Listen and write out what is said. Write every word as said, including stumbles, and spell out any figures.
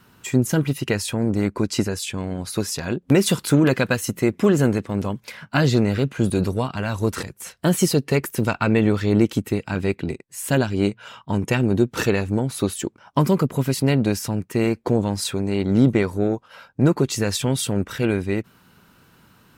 une simplification des cotisations sociales, mais surtout la capacité pour les indépendants à générer plus de droits à la retraite. Ainsi, ce texte va améliorer l'équité avec les salariés en termes de prélèvements sociaux. En tant que professionnels de santé conventionnés libéraux, nos cotisations sont prélevées